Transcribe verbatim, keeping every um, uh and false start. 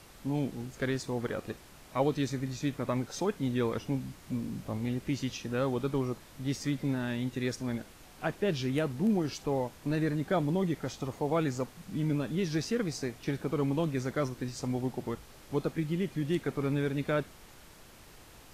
Ну, скорее всего, вряд ли. А вот если ты действительно там их сотни делаешь, ну, там, или тысячи, да, вот это уже действительно интересный момент. Опять же, я думаю, что наверняка многих оштрафовали за именно... Есть же сервисы, через которые многие заказывают эти самовыкупы. Вот определить людей, которые наверняка